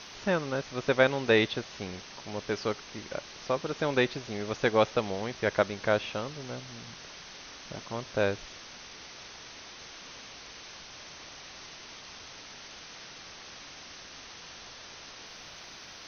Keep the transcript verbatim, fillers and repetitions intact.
sendo, né? Se você vai num date assim, com uma pessoa que só pra ser um datezinho e você gosta muito e acaba encaixando, né? Acontece.